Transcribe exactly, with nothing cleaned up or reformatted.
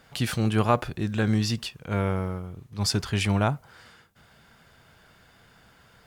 qui font du rap et de la musique euh, dans cette région-là.